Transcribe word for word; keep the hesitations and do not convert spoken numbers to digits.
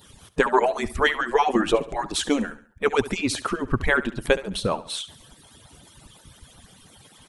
There were only three revolvers on board the schooner, and with these the crew prepared to defend themselves.